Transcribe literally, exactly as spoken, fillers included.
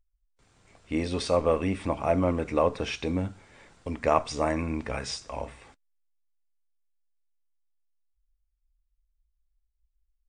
Jesus aber rief noch einmal mit lauter Stimme und gab seinen Geist auf.